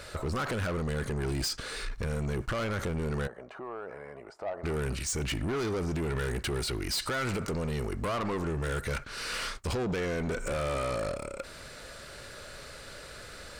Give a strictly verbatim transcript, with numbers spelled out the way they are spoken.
was not going to have an American release, and they were probably not going to do an American tour, and he was talking to her, and she said she'd really love to do an American tour, so we scrounged up the money, and we brought him over to America, the whole band, uh,